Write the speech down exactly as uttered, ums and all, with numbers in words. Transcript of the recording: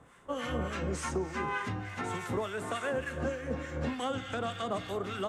Sufro al saberte maltratada por la